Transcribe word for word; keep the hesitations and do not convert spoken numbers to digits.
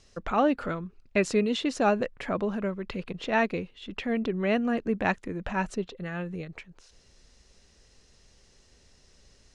for Polychrome. As soon as she saw that trouble had overtaken Shaggy, she turned and ran lightly back through the passage and out of the entrance.